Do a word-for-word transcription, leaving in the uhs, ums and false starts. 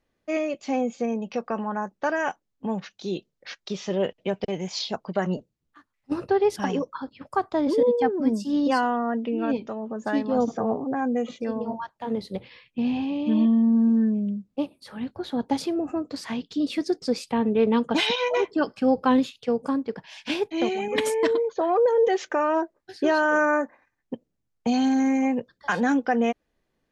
で、先生に許可もらったら、もう復帰、復帰する予定です、職場に。本当ですか？よ、はい。あ、よかったですね。じゃあ、無うん。い事、やー、ありがね、とうございます。そ治療もうなんですよ。無事に終わったんですね。うーえー、ん。え、それこそ私も本当最近手術したんで、なんかすごい共共感し、共感というか、えっえと思いました。ー、そうなんですか？いそうそう。やー、えー、あ、なんかね、